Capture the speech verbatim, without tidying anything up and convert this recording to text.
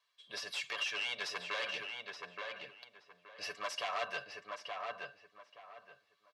de cette supercherie, de cette blague, de cette blague, de cette mascarade, de cette mascarade, de cette mascarade.